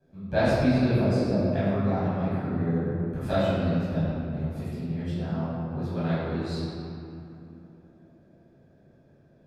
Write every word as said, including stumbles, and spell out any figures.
Best piece of advices I've ever gotten in my career professionally, and it's been, you know, fifteen years now, was when I was